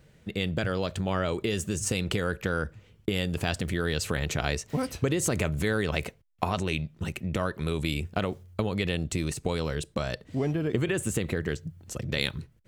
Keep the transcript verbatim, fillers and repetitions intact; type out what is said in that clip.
in Better Luck Tomorrow is the same character in the Fast and Furious franchise. What? But it's like a very like oddly like dark movie. I don't I won't get into spoilers, but when did it if it is the same character, it's like damn.